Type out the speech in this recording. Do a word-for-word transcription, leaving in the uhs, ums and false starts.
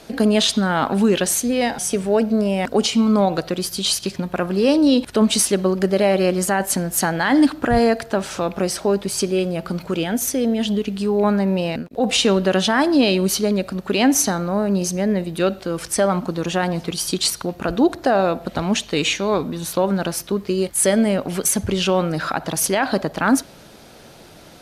Конечно, выросли. Сегодня очень много туристических направлений, в том числе благодаря реализации национальных проектов, происходит усиление конкуренции между регионами. Общее удорожание и усиление конкуренции, оно неизменно ведет в целом к удорожанию туристического продукта, потому что еще, безусловно, растут и цены в сопряженных отраслях, это транспорт.